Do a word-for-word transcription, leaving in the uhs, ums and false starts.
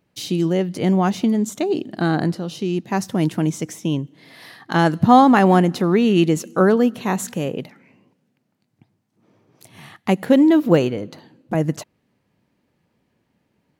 She lived in Washington State uh, until she passed away in twenty sixteen. Uh, the poem I wanted to read is Early Cascade. I couldn't have waited by the time